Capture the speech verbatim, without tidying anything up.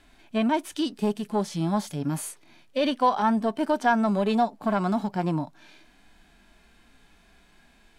え毎月定期更新をしています。エリコ&ペコちゃんの森のコラムの他にも、